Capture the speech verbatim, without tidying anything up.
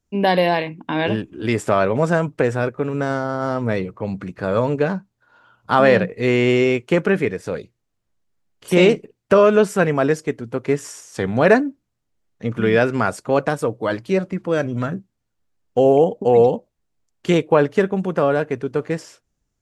Dale, dale, a ver. L- Listo, a ver, vamos a empezar con una medio complicadonga. A Mm, ver, eh, ¿qué prefieres hoy? sí. ¿Que todos los animales que tú toques se mueran, Mm. incluidas mascotas o cualquier tipo de animal? ¿O, Uy. o que cualquier computadora que tú toques